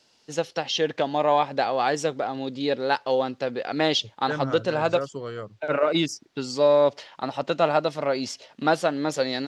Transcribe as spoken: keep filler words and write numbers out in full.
عايز أفتح شركة مرّة واحدة أو عايز أبقى مدير، لأ هو أنت ب ماشي أنا قسّمها حطيت لأجزاء الهدف صغيّرة. الرئيسي، بالضبط، أنا حطيتها الهدف الرئيسي، مثلًا، مثلًا يعني